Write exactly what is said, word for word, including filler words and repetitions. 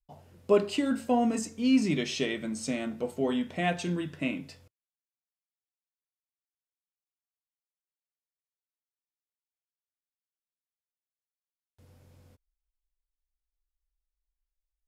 but cured foam is easy to shave and sand before you patch and repaint.